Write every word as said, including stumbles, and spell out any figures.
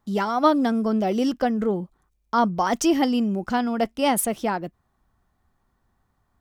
ಯಾವಾಗ್ ನಂಗೊಂದ್ ಅಳಿಲ್ ಕಂಡ್ರೂ ಆ ಬಾಚಿಹಲ್ಲಿನ್ ಮುಖ ನೋಡಕ್ಕೇ ಅಸಹ್ಯ ಆಗತ್ತೆ.